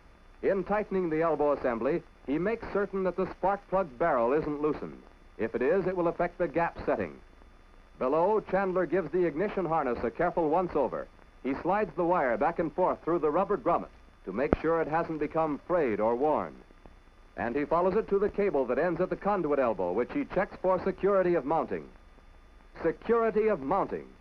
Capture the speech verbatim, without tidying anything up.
In tightening the elbow assembly, he makes certain that the spark plug barrel isn't loosened. If it is, it will affect the gap setting. Below, Chandler gives the ignition harness a careful once-over. He slides the wire back and forth through the rubber grommet to make sure it hasn't become frayed or worn. And he follows it to the cable that ends at the conduit elbow, which he checks for security of mounting. Security of mounting.